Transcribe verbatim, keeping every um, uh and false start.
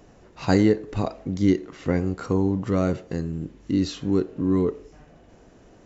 Hyde Park Gate Frankel Drive and Eastwood Road